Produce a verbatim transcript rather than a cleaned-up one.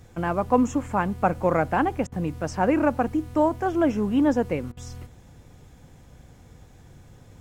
Anava com s'ho fan per córrer tant aquesta nit passada i repartir totes les joguines a temps.